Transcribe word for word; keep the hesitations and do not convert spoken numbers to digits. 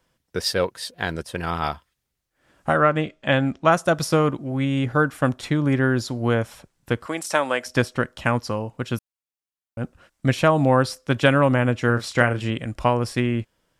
the Silks and the Tunaha. All right, Rodney. And last episode, we heard from two leaders with the Queenstown Lakes District Council, which is Michelle Morse, the General Manager of Strategy and Policy,